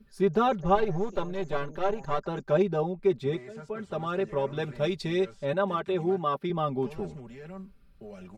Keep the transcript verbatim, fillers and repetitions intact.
સિદ્ધાર્થભાઈ, હું તમને જાણકારી ખાતર કહી દઉં કે જે પણ તમારે પ્રોબ્લેમ થઈ છે એના માટે હું માફી માંગુ છું.